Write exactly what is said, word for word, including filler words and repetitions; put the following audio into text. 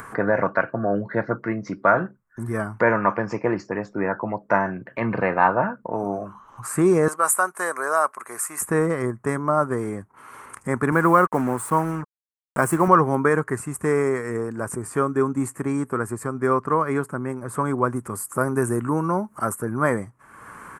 que derrotar como un jefe principal, Ya. pero no pensé que la historia estuviera como tan enredada o... Sí, es bastante enredada porque existe el tema de, en primer lugar, como son, así como los bomberos que existe eh, la sección de un distrito, la sección de otro, ellos también son igualitos, están desde el uno hasta el nueve.